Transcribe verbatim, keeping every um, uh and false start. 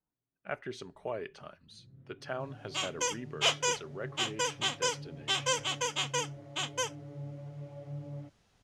After some quiet times, the town has had a rebirth as a recreation destination.